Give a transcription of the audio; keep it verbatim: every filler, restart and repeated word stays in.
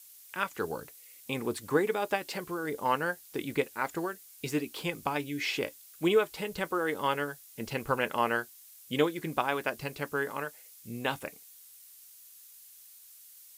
afterward. And what's great about that temporary honor that you get afterward is that it can't buy you shit. When you have ten temporary honor and ten permanent honor, you know what you can buy with that ten temporary honor? Nothing.